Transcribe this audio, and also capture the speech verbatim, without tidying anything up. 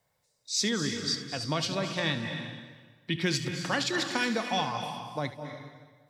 series as much as I can, because the pressure's kind of off. Like,